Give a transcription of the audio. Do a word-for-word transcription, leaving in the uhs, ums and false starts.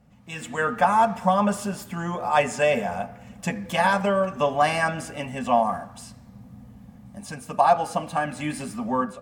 is where God promises through Isaiah to gather the lambs in his arms. And since the Bible sometimes uses the words